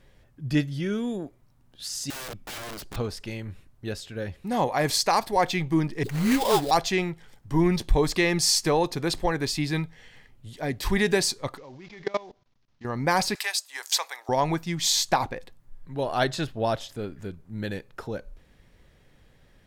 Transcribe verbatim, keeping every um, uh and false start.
Did you see Boone's post game yesterday? No, I have stopped watching Boone. If you are watching Boone's post games still to this point of the season, I tweeted this a, a week ago. You're a masochist. You have something wrong with you. Stop it. Well, I just watched the, the minute clip.